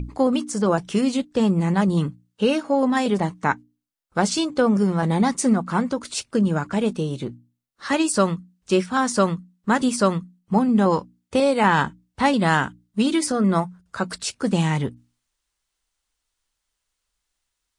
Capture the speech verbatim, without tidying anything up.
口密度は きゅうじゅってんななにん、平方マイルだった。ワシントン郡はななつの監督地区に分かれている。ハリソン、ジェファーソン、マディソン、モンロー、テイラー、タイラー、ウィルソンの各地区である。